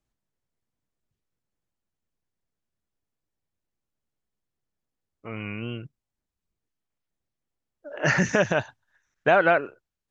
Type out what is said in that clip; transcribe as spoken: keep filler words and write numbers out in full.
อืมแล้วแล้ว